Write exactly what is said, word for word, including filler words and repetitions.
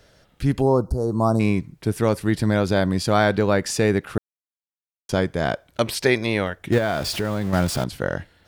people would pay money to throw three tomatoes at me, so I had to like say the crazy cite that. Upstate New York. Yeah, Sterling Renaissance Fair.